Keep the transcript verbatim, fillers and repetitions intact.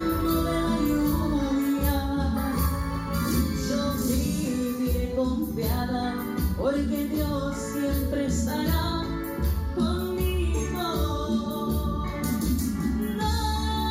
Yo viviré confiada, porque Dios siempre estará conmigo.